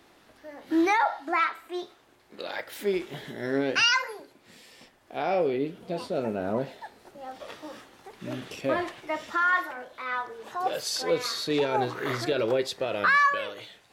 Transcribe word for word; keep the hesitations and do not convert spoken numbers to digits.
No, Blackfeet. Blackfeet. All right. Owie. Owie? That's not an owie. Okay. The paws are owie. Let's let's see on his. He's got a white spot on his belly.